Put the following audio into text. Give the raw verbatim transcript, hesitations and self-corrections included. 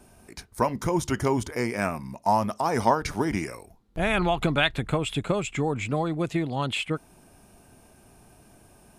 From Coast to Coast A M on iHeartRadio. And welcome back to Coast to Coast. George Noory with you, Lon Strickland.